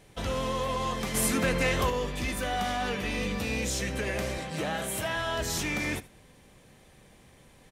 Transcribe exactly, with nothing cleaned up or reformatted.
全て置き去りにして優しい